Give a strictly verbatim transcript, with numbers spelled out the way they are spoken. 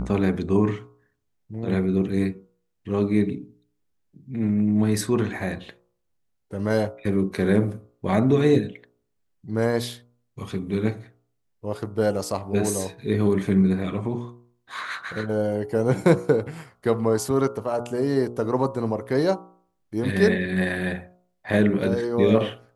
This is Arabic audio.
طالع بدور طالع مم. بدور ايه؟ راجل ميسور الحال. تمام. حلو الكلام، وعنده عيال. ماشي. واخد بالك؟ واخد بالي يا صاحبي، قول بس اهو. ايه هو الفيلم ده تعرفه؟ آه، كان كان ميسور اتفقت تلاقيه التجربة الدنماركية. يمكن. آه حلو، ادي ايوه. اختيار.